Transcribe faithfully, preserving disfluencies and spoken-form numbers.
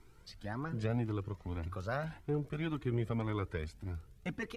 Si chiama? Gianni della Procura. Che cos'ha? È un periodo che mi fa male la testa. E perché